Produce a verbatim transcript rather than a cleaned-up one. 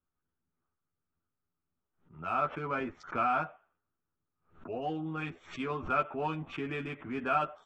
Наши войска полностью закончили ликвидацию